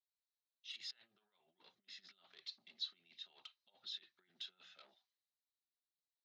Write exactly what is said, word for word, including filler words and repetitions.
She sang the role of Missus Lovett in Sweeney Todd opposite Bryn Terfel.